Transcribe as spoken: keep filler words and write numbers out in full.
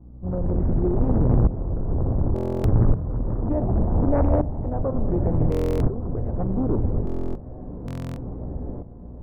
memberi video ini. Jadi sebenarnya kenapa memberikan video itu kebanyakan buruk?